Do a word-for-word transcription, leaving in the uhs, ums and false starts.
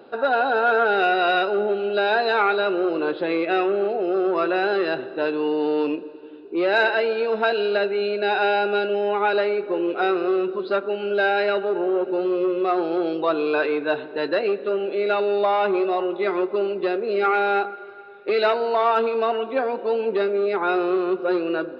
آباؤهم لا يعلمون شيئا ولا يهتدون. يا أيها الذين آمنوا عليكم أنفسكم لا يضركم من ضل إذا اهتديتم إلى الله مرجعكم جميعا إلى الله مرجعكم جميعا فينبئكم